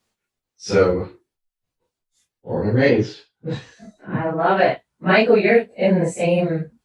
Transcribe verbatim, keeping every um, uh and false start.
So, born and raised. I love it. Michael, you're in the same